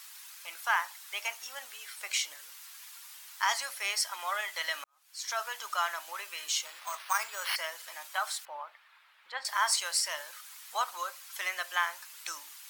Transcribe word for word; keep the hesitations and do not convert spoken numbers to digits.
In fact, they can even be fictional. As you face a moral dilemma, struggle to garner motivation, or find yourself in a tough spot, just ask yourself, what would fill in the blank do?